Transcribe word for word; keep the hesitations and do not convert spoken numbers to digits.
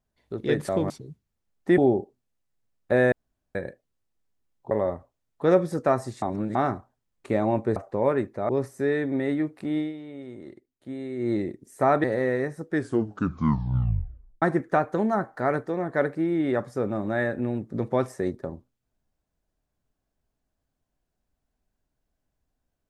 Eu E eles tentava. como? Tipo, colar. Quando a pessoa tá assistindo lá, que é uma pessoa aleatória e tal, você meio que, que sabe, é essa pessoa. Porque teve. Mas, tipo, tá tão na cara, tão na cara que a pessoa, não, né, não, não pode ser, então.